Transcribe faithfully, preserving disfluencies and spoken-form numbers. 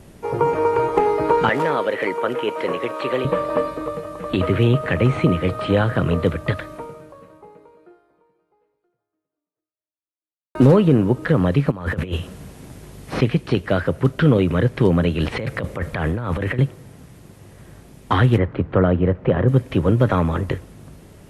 அண்ணா அவர்கள் பங்கேற்ற நிகழ்ச்சிகளில் இதுவே கடைசி நிகழ்ச்சியாக அமைந்துவிட்டது. நோயின் உக்கிரம் அதிகமாகவே சிகிச்சைக்காக புற்றுநோய் மருத்துவமனையில் சேர்க்கப்பட்ட அண்ணா அவர்களை ஆயிரத்தி தொள்ளாயிரத்தி அறுபத்தி ஒன்பதாம் ஆண்டு